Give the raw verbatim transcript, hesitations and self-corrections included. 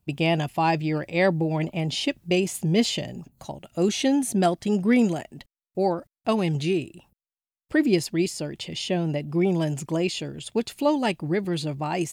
began a five-year airborne and ship-based mission called Oceans Melting Greenland, or O M G. Previous research has shown that Greenland's glaciers, which flow like rivers of ice